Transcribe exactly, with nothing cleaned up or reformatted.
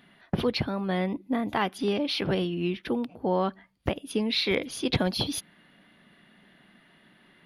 阜成门南大街是位于中国北京市西城区